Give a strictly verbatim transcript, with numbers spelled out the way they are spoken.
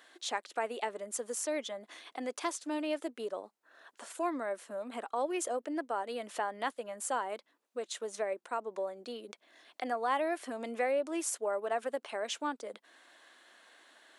checked by the evidence of the surgeon and the testimony of the beadle, the former of whom had always opened the body and found nothing inside, which was very probable indeed, and the latter of whom invariably swore whatever the parish wanted.